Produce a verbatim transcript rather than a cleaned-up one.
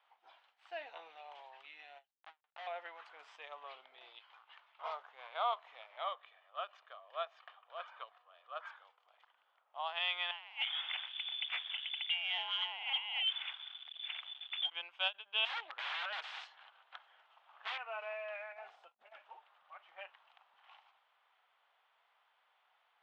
Say hello, yeah. Oh, everyone's gonna say hello to me. Okay, okay, okay. Let's go, let's go, let's go play, let's go play. All hanging out. Been fed today? Yes. Okay, that ass. Oh, watch your head.